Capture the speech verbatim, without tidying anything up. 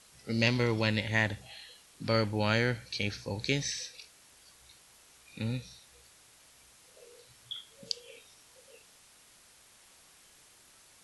Remember when it had barbed wire? Okay, focus. Hmm.